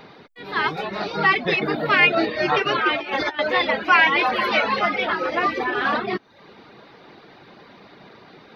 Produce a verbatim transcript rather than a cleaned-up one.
पाणी